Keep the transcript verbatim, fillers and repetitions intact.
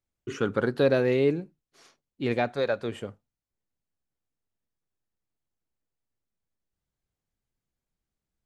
tuyo, el perrito era de él y el gato era tuyo.